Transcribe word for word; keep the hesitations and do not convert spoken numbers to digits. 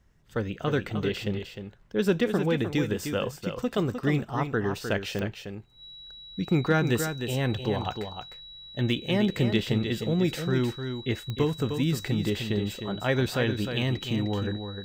For the, For other, the condition, other condition, there's a different, there's a way, different to way to do this, though. This, though. If you click on the, click green, on the green operators, operators section, section, we can grab, we can this, grab this AND, AND block. block. And the and, and the condition, condition is only, is only true if both, if both of these conditions, conditions on either side of the AND keyword